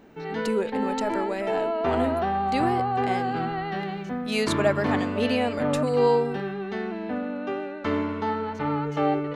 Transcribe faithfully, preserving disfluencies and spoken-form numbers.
do it in whichever way I want to do it, and use whatever kind of medium or tool